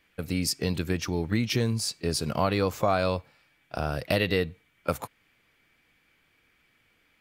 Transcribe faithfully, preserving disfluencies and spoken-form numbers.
of these individual regions is an audio file, uh, edited, of course,